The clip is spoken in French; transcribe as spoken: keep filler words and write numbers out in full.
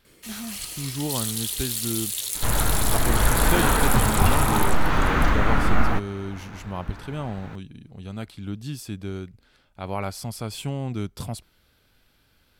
Ah ouais. Toujours une espèce de... Je me rappelle tout seul, en fait, de, d'avoir cette... Euh, je, je me rappelle très bien, il y en a qui le disent, c'est de, avoir la sensation de trans...